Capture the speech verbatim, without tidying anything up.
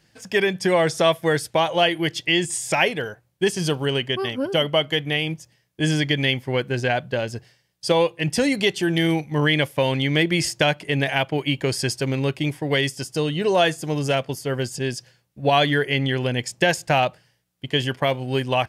Let's get into our software spotlight, which is Cider. This is a really good name. Mm-hmm. Talk about good names. This is a good name for what this app does. So until you get your new Marina phone, you may be stuck in the Apple ecosystem and looking for ways to still utilize some of those Apple services while you're in your Linux desktop, because you're probably locked